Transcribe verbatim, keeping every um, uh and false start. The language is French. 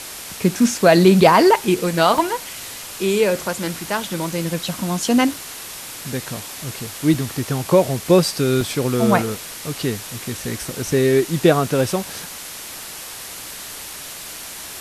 que tout soit légal et aux normes. Et euh, trois semaines plus tard, je demandais une rupture conventionnelle. D'accord, ok. Oui, donc tu étais encore en poste euh, sur le... Ouais. Ok, ok, c'est, extra... c'est hyper intéressant.